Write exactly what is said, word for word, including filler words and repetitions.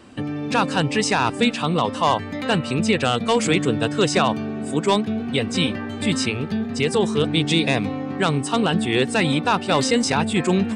乍看之下非常老套，但凭借着高水准的特效、服装、演技、剧情、节奏和 B G M， 让《苍兰诀》在一大票仙侠剧中